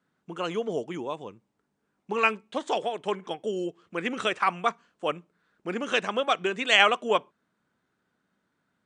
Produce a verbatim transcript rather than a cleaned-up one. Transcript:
มึงกำลังยุ่งโมโหกูอยู่วะฝนมึงกำลังทดสอบความอดทนของกูเหมือนที่มึงเคยทำปะฝนเหมือนที่มึงเคยทำเมื่อแบบเดือนที่แล้วแล้วกูแบบ